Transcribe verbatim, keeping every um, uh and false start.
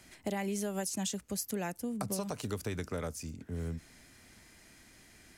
realizować naszych postulatów. A bo... co takiego w tej deklaracji y,